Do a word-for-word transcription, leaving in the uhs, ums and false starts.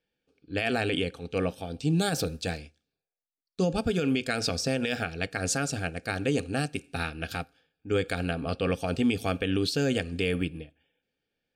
และรายละเอียดของตัวละครที่น่าสนใจตัวภาพยนตร์มีการสอดแทรกเนื้อหาและการสร้างสถานการณ์ได้อย่างน่าติดตามนะครับโดยการนำเอาตัวละครที่มีความเป็นลูเซอร์อย่างเดวิดเนี่ย